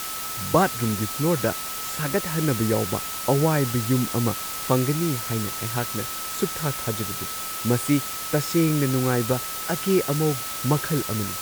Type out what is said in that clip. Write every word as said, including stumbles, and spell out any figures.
ꯕꯥꯊꯔꯨꯝꯒꯤ ꯐ꯭ꯂꯣꯔꯗ ꯁꯥꯒꯠꯍꯟꯅꯕ ꯌꯥꯎꯕ ꯑꯋꯥꯏꯕ ꯌꯨꯝ ꯑꯃ ꯐꯪꯒꯅꯤ ꯍꯥꯏꯅ ꯑꯩꯍꯥꯛꯅ ꯁꯨꯛꯊꯥ-ꯊꯥꯖꯔꯨꯗꯦ ꯫ ꯃꯁꯤ ꯇꯁꯦꯡꯅ ꯅꯨꯡꯉꯥꯏꯕ ꯑꯀꯦ-ꯑꯃꯧ ꯃꯈꯜ ꯑꯃꯅꯤ ꯫